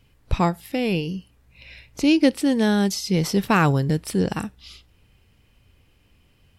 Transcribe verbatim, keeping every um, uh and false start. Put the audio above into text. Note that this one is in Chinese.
Parfait 这一个字呢其实也是法文的字啦，